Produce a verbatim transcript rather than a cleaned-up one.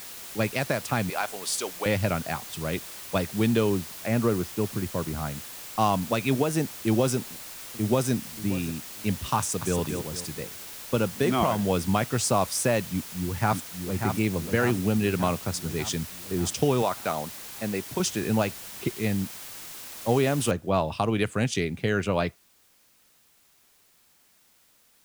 like at that time, the iPhone was still way ahead on apps, right? Like Windows, Android was still pretty far behind. Um, like it wasn't, it wasn't, it wasn't the it wasn't impossibility it was today. But a big no. problem was Microsoft said you you have you like have, they gave a very limited amount of customization. It was totally locked down, and they pushed it. And like in O E Ms, like, well, how do we differentiate? And carriers are like,